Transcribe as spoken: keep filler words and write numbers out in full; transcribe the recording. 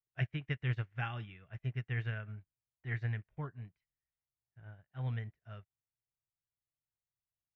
I think that there's a value. I think that there's a there's an important uh, element of